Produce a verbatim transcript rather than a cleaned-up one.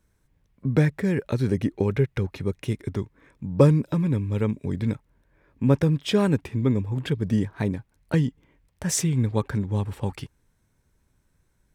Baker ꯑꯗꯨꯗꯒꯤ order ꯇꯧꯈꯤꯕ cake ꯑꯗꯨ ꯕꯟ ꯑꯃꯅ ꯃꯔꯝ ꯑꯣꯏꯗꯨꯅ ꯃꯇꯝꯆꯥꯅ ꯊꯤꯟꯕ ꯉꯝꯍꯧꯗ꯭ꯔꯕꯗꯤ ꯍꯥꯏꯅ ꯑꯩ ꯇꯁꯦꯡꯅ ꯋꯥꯈꯟ ꯋꯥꯕ ꯐꯥꯎꯈꯤ ꯫